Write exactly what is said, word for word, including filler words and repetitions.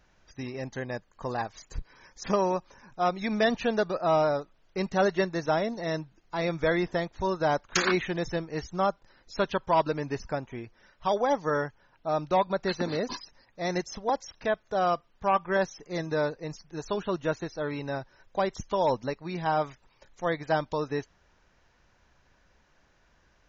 the internet collapsed. So um, you mentioned uh, intelligent design, and I am very thankful that creationism is not such a problem in this country. However, um, dogmatism is, and it's what's kept uh, progress in the in the social justice arena quite stalled. Like we have, for example, this